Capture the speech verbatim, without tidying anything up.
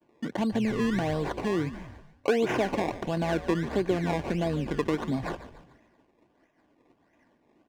Company emails too, all set up when I'd been figuring out a name for the business.